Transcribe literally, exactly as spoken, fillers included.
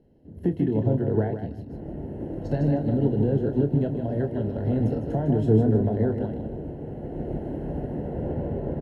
fifty to one hundred Iraqis, standing out in the middle of the desert, looking up at my airplane with their hands up, trying to surrender my airplane.